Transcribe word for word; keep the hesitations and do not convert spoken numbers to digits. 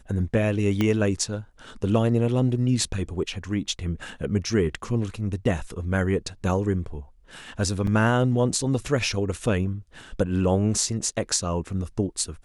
And then barely a year later, the line in a London newspaper which had reached him at Madrid chronicling the death of Marriott Dalrymple, as of a man once on the threshold of fame, but long since exiled from the thoughts of